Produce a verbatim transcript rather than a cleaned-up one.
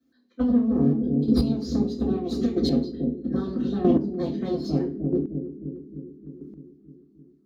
Furthermore, its use seems to be restricted to non-fluent aphasia.